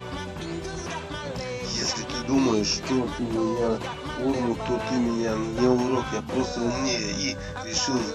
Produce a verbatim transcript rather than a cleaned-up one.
Если ты думаешь, что ты меня понял, то ты меня не урок, я просто умнее и решил